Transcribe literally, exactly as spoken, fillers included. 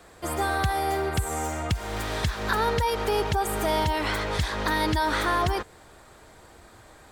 I make people stare. I know how it